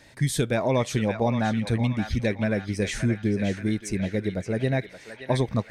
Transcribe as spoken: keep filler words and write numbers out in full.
küszöbe alacsonyabb annál, mint hogy mindig hideg-melegvizes fürdő, meg vé cé, meg egyebek legyenek, azoknak